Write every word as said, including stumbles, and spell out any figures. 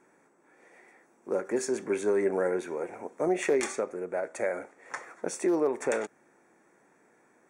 Look, this is Brazilian rosewood. Let me show you something about tone. Let's do a little tone.